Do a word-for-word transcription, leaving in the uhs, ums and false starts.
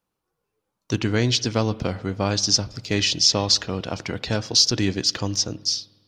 The deranged developer revised his application's source code after a careful study of its contents.